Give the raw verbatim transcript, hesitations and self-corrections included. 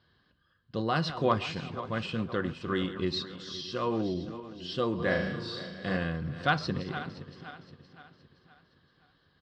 The last question, question thirty-three, is so, so dense and fascinating.